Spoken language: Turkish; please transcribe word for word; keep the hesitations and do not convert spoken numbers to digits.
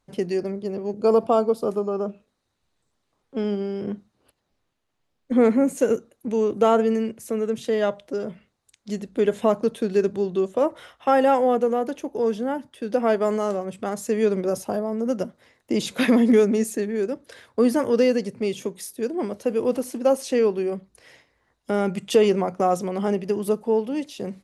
ediyorum yine bu Galapagos adaları. Hmm. Hı hı, sa- Bu Darwin'in sanırım şey yaptığı, gidip böyle farklı türleri bulduğu falan. Hala o adalarda çok orijinal türde hayvanlar varmış. Ben seviyorum biraz hayvanları da. Değişik hayvan görmeyi seviyorum. O yüzden oraya da gitmeyi çok istiyorum ama tabii odası biraz şey oluyor. Ee, bütçe ayırmak lazım ona. Hani bir de uzak olduğu için.